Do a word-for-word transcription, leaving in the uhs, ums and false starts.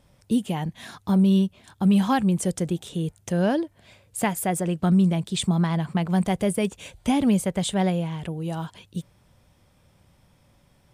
Igen, ami, ami harmincötödik héttől száz százalékban minden kismamának megvan, tehát ez egy természetes velejárója